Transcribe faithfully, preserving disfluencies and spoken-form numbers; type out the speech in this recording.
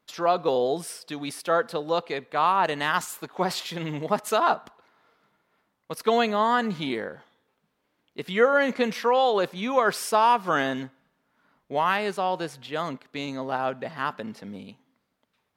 struggles do we start to look at God and ask the question, what's up? What's going on here? If you're in control, if you are sovereign, why is all this junk being allowed to happen to me?